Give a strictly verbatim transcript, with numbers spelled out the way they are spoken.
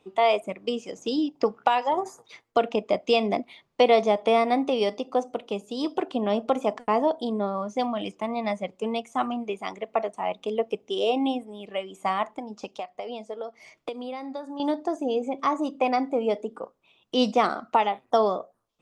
de servicios, ¿sí? Tú pagas porque te atiendan, pero ya te dan antibióticos porque sí, porque no y por si acaso, y no se molestan en hacerte un examen de sangre para saber qué es lo que tienes, ni revisarte, ni chequearte bien, solo te miran dos minutos y dicen, ah, sí, ten antibiótico, y ya, para todo.